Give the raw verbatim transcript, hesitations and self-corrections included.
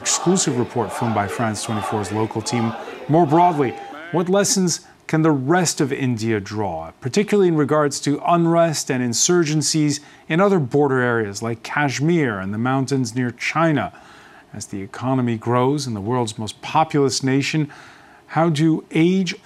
Exclusive report filmed by France twenty-four's local team. More broadly, what lessons can the rest of India draw, particularly in regards to unrest and insurgencies in other border areas like Kashmir and the mountains near China? As the economy grows in the world's most populous nation, how do age